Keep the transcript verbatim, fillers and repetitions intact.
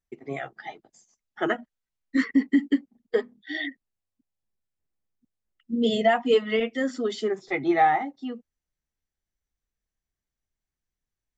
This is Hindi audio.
इतने अंक आए बस, है ना। मेरा फेवरेट सोशल स्टडी रहा है। क्यों?